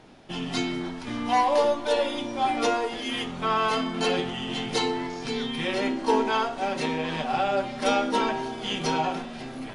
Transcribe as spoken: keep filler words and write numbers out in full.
Aomeika iha mai, ke kona e aka.